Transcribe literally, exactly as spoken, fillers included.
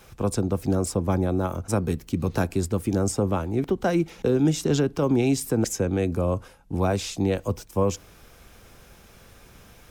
procent dofinansowania na zabytki, bo tak jest dofinansowanie. Tutaj myślę, że to miejsce chcemy go właśnie odtworzyć.